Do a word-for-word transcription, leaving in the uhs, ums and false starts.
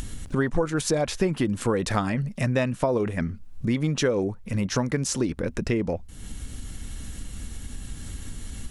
The reporter sat thinking for a time and then followed him, leaving Joe in a drunken sleep at the table.